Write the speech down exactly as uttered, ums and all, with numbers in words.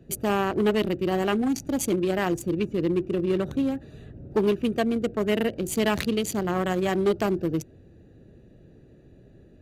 Esta, una vez retirada la muestra, se enviará al servicio de microbiología con el fin también de poder ser ágiles a la hora ya no tanto de